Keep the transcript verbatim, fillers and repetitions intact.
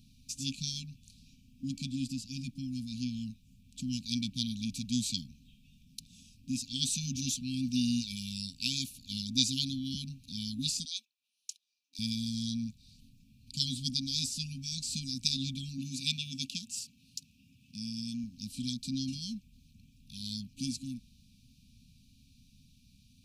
Stay calm. We could use this other part over here to work independently to do so. This also just won the uh, A F uh, Design Award uh, recently. And comes with a nice silver box so that you don't lose any of the kits. And if you'd like to know more, uh, please go